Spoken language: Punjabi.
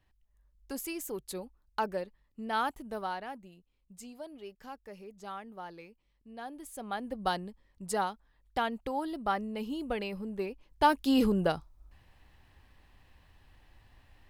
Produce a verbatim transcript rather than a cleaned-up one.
ਤੁਸੀਂ ਸੋਚੋ, ਅਗਰ ਨਾਥ-ਦਵਾਰਾ ਦੀ ਜੀਵਨ-ਰੇਖਾ ਕਹੇ ਜਾਣ ਵਾਲੇ ਨੰਦ-ਸਮੰਦ ਬੰਨ੍ਹ ਜਾਂ ਟਾਂਟੋਲ ਬੰਨ੍ਹ ਨਹੀਂ ਬਣੇ ਹੁੰਦੇ ਤਾਂ ਕੀ ਹੁੰਦਾ?